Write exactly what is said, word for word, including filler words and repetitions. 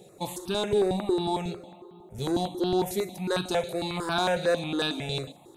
تفتنون ذوقوا فتنتكم هذا الذي